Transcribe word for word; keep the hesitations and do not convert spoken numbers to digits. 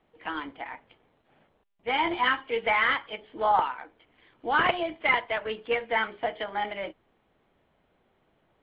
contact. Then after that, it's logged. Why is that that we give them such a limited?